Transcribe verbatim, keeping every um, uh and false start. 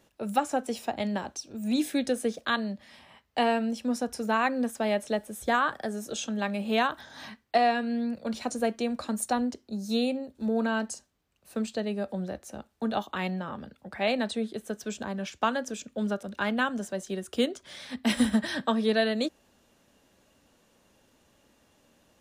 Was hat sich verändert? Wie fühlt es sich an? Ähm, ich muss dazu sagen, das war jetzt letztes Jahr, also es ist schon lange her. Ähm, und ich hatte seitdem konstant jeden Monat fünfstellige Umsätze und auch Einnahmen, okay? Natürlich ist dazwischen eine Spanne zwischen Umsatz und Einnahmen, das weiß jedes Kind, auch jeder, der nicht